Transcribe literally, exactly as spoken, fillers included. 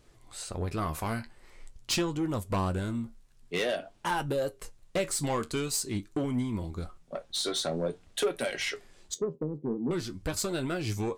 Ça va être l'enfer. Children of Bodom. Yeah. Abbott, Ex Mortus et Oni, mon gars. Ouais, ça, ça va être tout un show. Ça, je pense que moi, je, personnellement, je vais